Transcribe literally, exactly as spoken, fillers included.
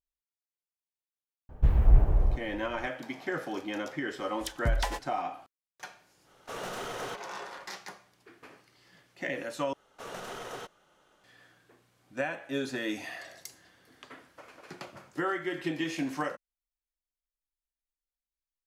Okay, now I have to be careful again up here so I don't scratch the top. Okay, that's all. That is a very good condition front.